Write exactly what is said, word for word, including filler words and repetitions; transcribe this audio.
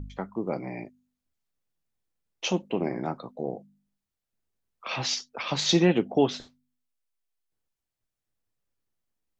四角がね、ちょっとね、なんかこう、走、走れるコース